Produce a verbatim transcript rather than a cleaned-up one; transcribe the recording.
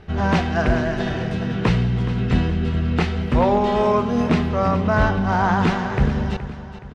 Falling from my eyes.